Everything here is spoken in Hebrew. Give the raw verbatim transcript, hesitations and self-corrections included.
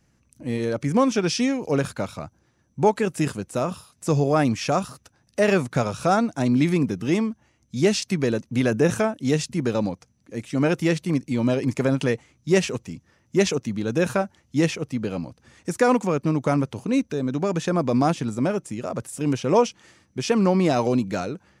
הפזמון של השיר הולך ככה. בוקר צריך וצח, צהריים שחט, ערב קרחן, I'm living the dream, ישתי בלעדיך, ישתי ברמות. כשהיא אומרת ישתי, היא אומרת, היא מתכוונת ל יש אותי. יש אותי בלעדיך, יש אותי ברמות. הזכרנו כבר את נונו כאן בתוכנית, מדובר בשם הבמה של זמרת צעירה, בת עשרים ושלוש, בשם נעמי אהרוני גל,